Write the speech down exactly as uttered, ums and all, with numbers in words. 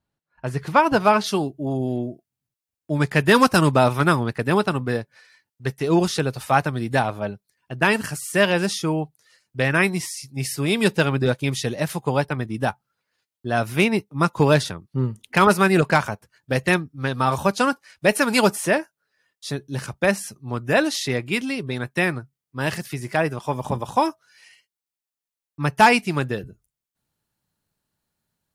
אז זה כבר דבר שהוא, הוא, הוא מקדם אותנו בהבנה, הוא מקדם אותנו ב, בתיאור של תופעת המדידה, אבל עדיין חסר איזשהו, בעיניי ניס, ניסויים יותר מדויקים של איפה קורית המדידה. להבין מה קורה שם, mm. כמה זמן היא לוקחת, בהתאם מערכות שונות, בעצם אני רוצה לחפש מודל שיגיד לי, בהינתן מערכת פיזיקלית וכו וכו וכו, מתי היא תימדד.